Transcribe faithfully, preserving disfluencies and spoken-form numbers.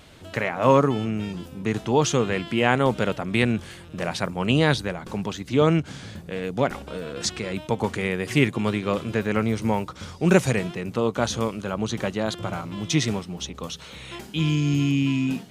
creador, un virtuoso del piano, pero también de las armonías, de la composición. Eh, bueno, eh, es que hay poco que decir, como digo, de Thelonious Monk. Un referente, en todo caso, de la música jazz para muchísimos músicos. Y